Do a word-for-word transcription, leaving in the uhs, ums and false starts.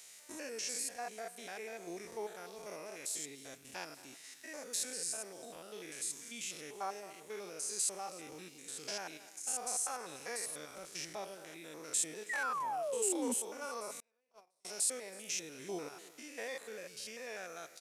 necesaria via vulgo calore sui abitanti e lo stesso quando il suffice quale quello dello stesso lato dei politici sociali stava passando per partecipare alle inaugurazioni del campo l'anno scorso, la Associazione Amici del Luna, è quella di chiedere alla